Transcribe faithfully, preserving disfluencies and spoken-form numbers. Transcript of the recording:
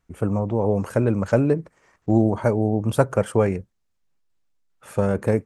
في الموضوع، هو مخلل مخلل وح- ومسكر شويه. فك